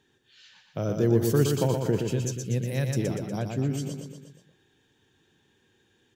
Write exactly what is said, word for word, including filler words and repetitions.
Uh, they were first called Christians in Antioch, not Jerusalem.